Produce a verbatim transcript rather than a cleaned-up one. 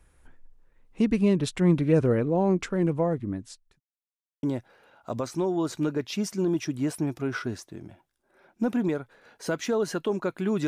He began to string together a long train of arguments. Обосновывалось многочисленными чудесными происшествиями. Например, сообщалось о том, как люди